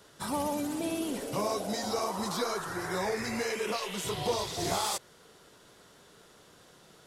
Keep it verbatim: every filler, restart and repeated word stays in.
Hold me. Hug me, love me, judge me. The only man that hovers above me.